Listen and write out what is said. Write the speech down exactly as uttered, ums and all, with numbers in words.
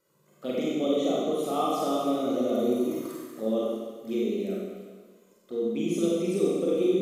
cutting polish आपको साफ साफ यहाँ नज़र आ रही होगी और ये देखिए आप, तो बीस रत्ती से ऊपर की